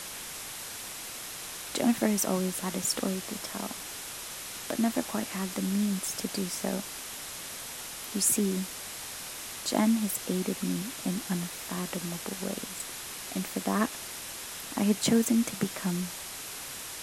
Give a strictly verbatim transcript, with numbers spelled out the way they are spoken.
Jennifer has always had a story to tell, but never quite had the means to do so. You see, Jen has aided me in unfathomable ways, and for that, I had chosen to become